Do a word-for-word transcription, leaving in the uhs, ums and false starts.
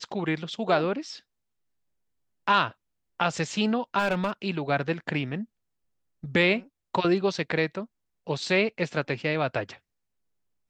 descubrir los jugadores. A, asesino, arma y lugar del crimen. B, código secreto. O C, estrategia de batalla.